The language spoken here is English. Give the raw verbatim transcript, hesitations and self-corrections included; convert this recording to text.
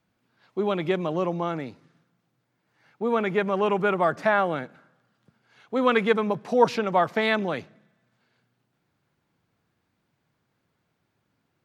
We want to give them a little money. We want to give them a little bit of our talent. We want to give them a portion of our family.